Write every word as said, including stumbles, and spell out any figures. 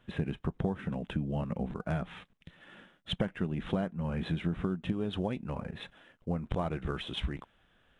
that is proportional to one over f. Spectrally flat noise is referred to as white noise when plotted versus frequency.